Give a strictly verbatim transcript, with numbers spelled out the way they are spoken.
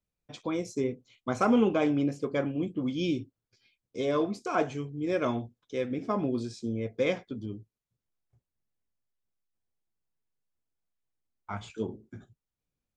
de conhecer. Mas sabe um lugar em Minas que eu quero muito ir? É o estádio Mineirão, que é bem famoso, assim, é perto do... Acho.